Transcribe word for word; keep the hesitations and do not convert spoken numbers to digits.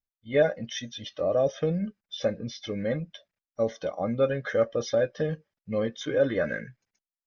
Er entschied sich daraufhin, sein Instrument auf der anderen Körperseite neu zu erlernen.